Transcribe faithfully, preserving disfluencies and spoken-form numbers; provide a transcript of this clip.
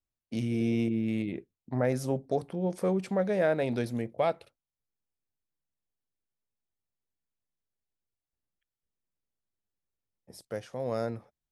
E mas o Porto foi o último a ganhar, né, em dois mil e quatro. Special One.